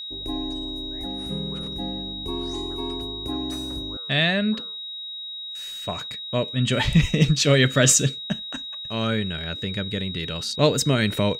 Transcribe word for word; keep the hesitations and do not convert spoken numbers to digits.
And fuck. Well, enjoy enjoy your present. Oh no, I think I'm getting DDoS. Well, it's my own fault.